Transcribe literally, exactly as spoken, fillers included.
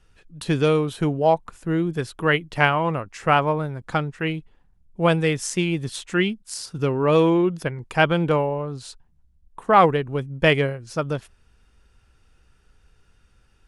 To those who walk through this great town or travel in the country, when they see the streets, the roads, and cabin doors crowded with beggars of the